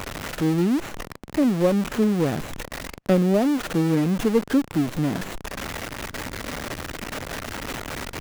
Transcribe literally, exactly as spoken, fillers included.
through east and one through west, and one flew into the cuckoo's nest.